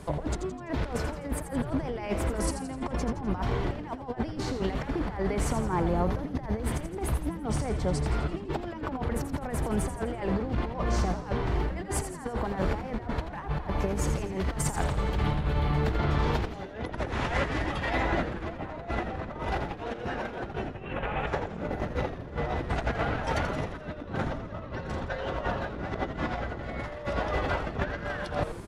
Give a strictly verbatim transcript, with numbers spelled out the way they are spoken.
Ocho muertos fue el saldo de la explosión de un coche bomba en Mogadishu, la capital de Somalia. Autoridades que investigan los hechos y vinculan como presunto responsable al grupo Shabab relacionado con Al-Qaeda por ataques en el pasado.